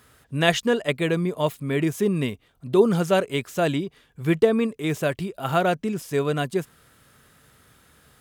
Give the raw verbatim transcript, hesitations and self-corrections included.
national academy of मेडिसिनने दोन हजार एक साली व्हिटॅमिन एसाठी आहारातील सेवनाचे